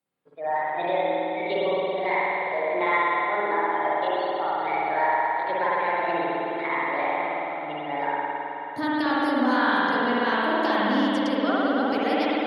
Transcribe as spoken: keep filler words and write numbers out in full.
では、メール受け入れから、な、どんなประเภทของแหล่งว่าปัจจุบันการเรียนถามและเรียนแล้วทางการตื่นมาถึงเวลาโครงการนี้จะถือว่าคือมันเป็นระยะ